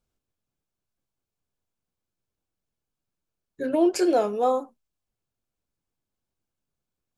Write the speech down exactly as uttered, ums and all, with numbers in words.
人工智能吗？